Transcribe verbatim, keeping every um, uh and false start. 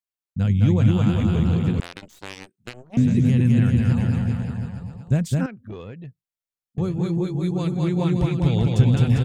Now you and I would look at it and say, we need to get in there and help. That's not good. We, we, we, we want, we want people to not